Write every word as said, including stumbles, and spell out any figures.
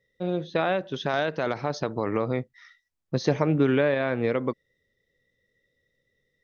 ساعات وساعات على حسب والله. بس الحمد لله يعني رب.